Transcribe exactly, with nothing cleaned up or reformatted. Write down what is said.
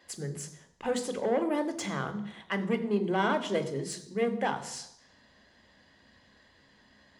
announcements posted all around the town and written in large letters read thus: